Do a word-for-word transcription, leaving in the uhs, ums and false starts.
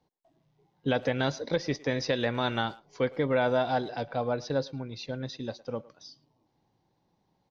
La tenaz resistencia alemana fue quebrada al acabarse las municiones y las tropas.